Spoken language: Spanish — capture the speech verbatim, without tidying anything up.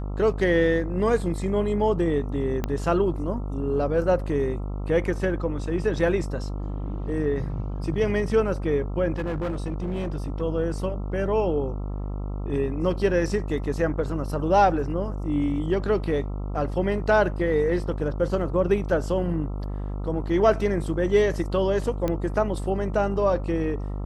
creo que no es un sinónimo de, de- de salud, ¿no? La verdad que, que hay que ser, como se dice, realistas. Eh, si bien mencionas que pueden tener buenos sentimientos y todo eso, pero eh, no quiere decir que, que sean personas saludables, ¿no? Y yo creo que al fomentar que esto, que las personas gorditas son como que igual tienen su belleza y todo eso, como que estamos fomentando a que